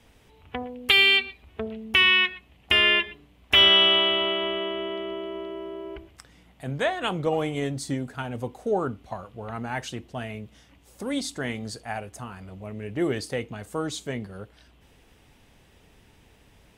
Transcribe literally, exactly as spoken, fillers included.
And then I'm going into kind of a chord part where I'm actually playing three strings at a time. And what I'm going to do is take my first finger,